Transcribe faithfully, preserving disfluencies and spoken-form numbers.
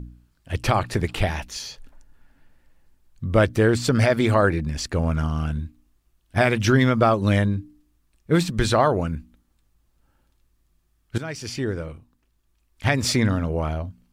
I talk to the cats. But there's some heavy-heartedness going on. I had a dream about Lynn. It was a bizarre one. It was nice to see her, though. Hadn't seen her in a while.